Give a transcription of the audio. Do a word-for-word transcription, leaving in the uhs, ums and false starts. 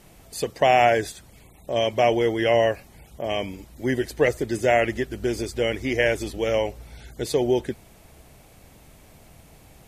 surprised uh, by where we are. Um, we've expressed the desire to get the business done. He has as well. And so we'll continue.